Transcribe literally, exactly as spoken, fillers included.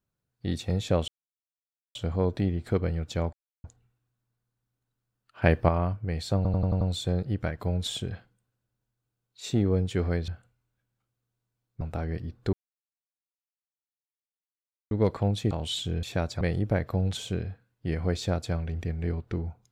以前小时候地理课本有教，海拔每上升一百公尺，气温就会大约一度。如果空气潮湿下降，每一百公尺也会下降 零点六度。